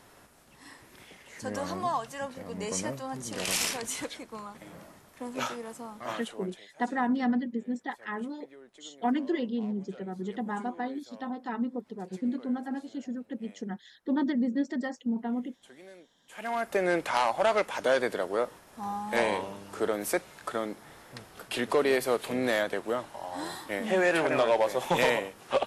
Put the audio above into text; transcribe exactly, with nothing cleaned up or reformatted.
저도 한 번 어지럽히고 네 시간 동안 치고 다시 어지럽히고 막 그런 성격이라서 করি তারপর আমি আমাদের বিজনেসটা আরো অনেক দূর এগিয়ে নিয়ে যেতে পারবো যেটা বাবা পারেনি সেটা হয়তো আমি করতে পারবো কিন্তু তোমরা তো আমাকে সেই সুযোগটা দিচ্ছ না তোমাদের বিজনেসটা জাস্ট মোটামুটি 저기는 촬영할 때는 다 허락을 받아야 되더라고요. 아. 네, 그런 셋 그런 그 길거리에서 돈 내야 되고요. 아. 네, 해외를 못 나가봐서. 네.